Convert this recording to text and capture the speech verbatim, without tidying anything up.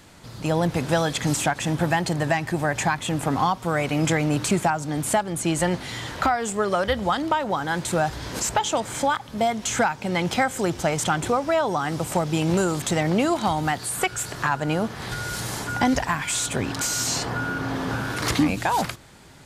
The Olympic Village construction prevented the Vancouver attraction from operating during the two thousand seven season. Cars were loaded one by one onto a special flatbed truck and then carefully placed onto a rail line before being moved to their new home at sixth Avenue and Ash Street. There you go.